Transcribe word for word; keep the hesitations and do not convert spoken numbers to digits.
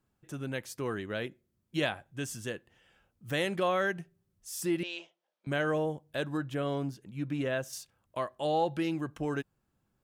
To the next story, right? Yeah, this is it. Vanguard, Citi, Merrill, Edward Jones, and U B S are all being reported